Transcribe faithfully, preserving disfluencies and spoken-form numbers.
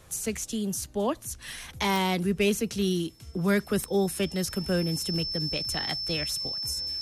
sixteen sports, and we basically work with all fitness components to make them better at their sports.